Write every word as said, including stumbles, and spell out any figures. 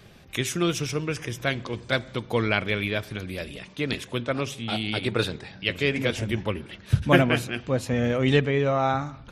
que es uno de esos hombres que está en contacto con la realidad en el día a día. ¿Quién es? Cuéntanos y... Aquí presente. ¿Y a qué dedica su tiempo libre? Bueno, pues, pues eh, hoy le he pedido a,